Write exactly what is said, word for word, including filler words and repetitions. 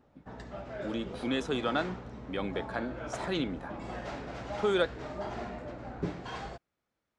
우리 군에서 일어난 명백한 살인입니다. 토요일